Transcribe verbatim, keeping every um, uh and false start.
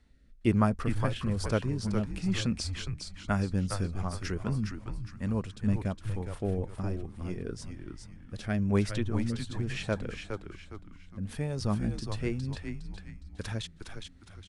In my professional studies and avocations, I have been so hard-driven, in order to make up for four idle years, that time wasted almost to a shadow, and fears are entertained that I